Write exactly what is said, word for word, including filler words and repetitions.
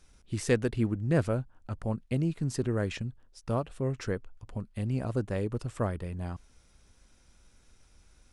He said that he would never, upon any consideration, start for a trip upon any other day but a Friday now.